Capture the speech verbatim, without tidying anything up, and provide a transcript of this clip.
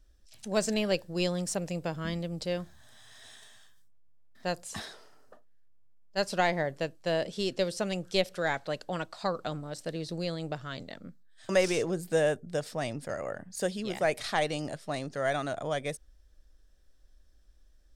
Wasn't he like wheeling something behind him too? That's that's what I heard. That the he there was something gift wrapped like on a cart almost that he was wheeling behind him. Maybe it was the the flamethrower. So he was yeah. like hiding a flamethrower. I don't know. Oh, I guess